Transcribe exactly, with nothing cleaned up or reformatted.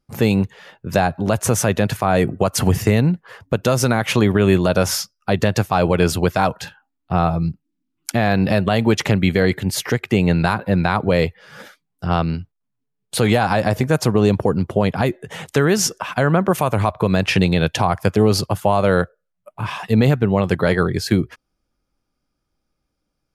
thing that lets us identify what's within, but doesn't actually really let us identify what is without. Um, and and language can be very constricting in that in that way. Um, so yeah, I, I think that's a really important point. I there is I remember Father Hopko mentioning in a talk that there was a father, uh, it may have been one of the Gregories, who